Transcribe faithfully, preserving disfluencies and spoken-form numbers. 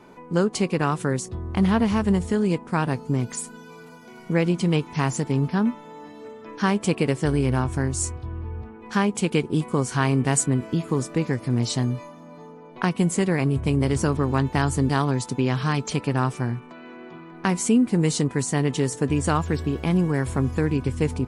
low-ticket offers, and how to have an affiliate product mix. Ready to make passive income? High-ticket affiliate offers. High-ticket equals high investment equals bigger commission. I consider anything that is over one thousand dollars to be a high-ticket offer. I've seen commission percentages for these offers be anywhere from thirty to fifty